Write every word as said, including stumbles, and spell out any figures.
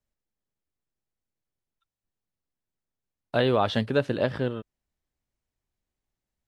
ايوه عشان كده في الاخر.